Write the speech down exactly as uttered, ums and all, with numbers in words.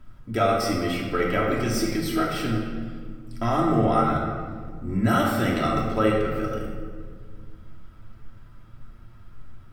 Galaxy Mission Breakout, we can see construction on Moana, nothing on the Play Pavilion.